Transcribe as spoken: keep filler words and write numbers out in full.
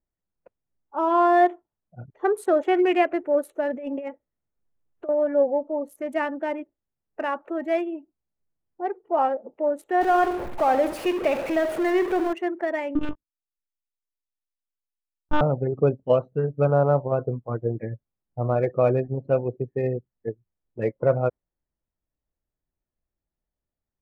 और हम social media पे पोस्ट कर देंगे, तो लोगों को उससे जानकारी प्राप्त हो जाएगी। और पो पोस्टर और कॉलेज की टेक क्लब्स में भी प्रमोशन कराएँगे। हाँ, बिल्कुल पोस्टर्स बनाना बहुत इम्पोर्टेंट है। हमारे कॉलेज में सब उसी से लाइक प्रभावित